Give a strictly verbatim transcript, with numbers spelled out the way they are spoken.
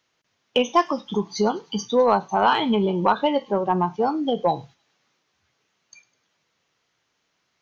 Esta construcción estuvo basada en el lenguaje de programación de Bond.